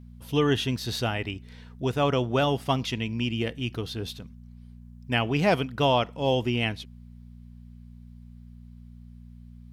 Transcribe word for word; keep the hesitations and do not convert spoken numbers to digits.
flourishing society without a well-functioning media ecosystem. Now, we haven't got all the answers.